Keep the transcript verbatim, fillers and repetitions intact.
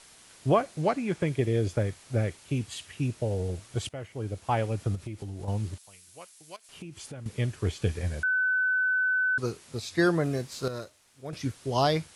What What do you think it is that, that keeps people, especially the pilots and the people who own the plane, what what keeps them interested in it? The the Stearman, it's uh, once you fly,